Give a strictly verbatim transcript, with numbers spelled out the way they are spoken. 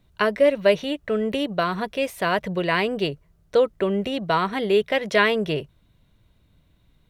अगर वही टुंडी बाँह के साथ बुलाएंगे, तो टुंडी बाँह लेकर जाएंगे।